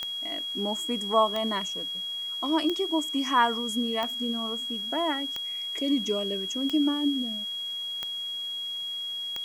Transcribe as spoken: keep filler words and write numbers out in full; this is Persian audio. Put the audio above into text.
مفید واقع نشده. آها این که گفتی هر روز میرفتی نورو فیدبک خیلی جالبه، چون که من